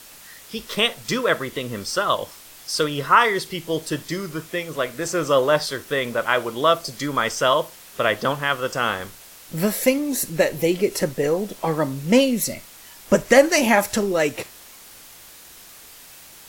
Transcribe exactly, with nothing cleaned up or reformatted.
he can't do everything himself. So he hires people to do the things like, this is a lesser thing that I would love to do myself, but I don't have the time. The things that they get to build are amazing. But then they have to, like,